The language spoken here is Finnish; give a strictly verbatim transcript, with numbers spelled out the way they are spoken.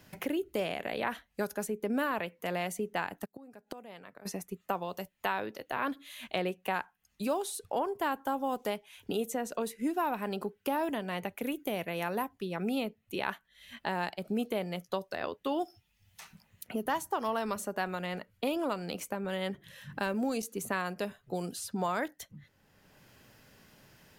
kriteerejä, jotka sitten määrittelee sitä, että kuinka todennäköisesti tavoite täytetään. Eli jos on tämä tavoite, niin itse asiassa olisi hyvä vähän niin kuin käydä näitä kriteerejä läpi ja miettiä, että miten ne toteutuu. Ja tästä on olemassa tämmöinen englanniksi tämmöinen muistisääntö kuin SMART.